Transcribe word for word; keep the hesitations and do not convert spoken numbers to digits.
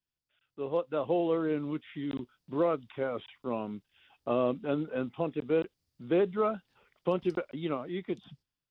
the the whole area in which you broadcast from, um, and and Pontevedra, Pontevedra, you know, you could